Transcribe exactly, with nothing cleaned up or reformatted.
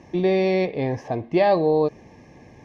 en Santiago.